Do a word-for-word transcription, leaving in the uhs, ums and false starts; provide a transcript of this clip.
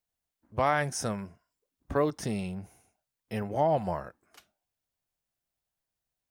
buying some protein in Walmart.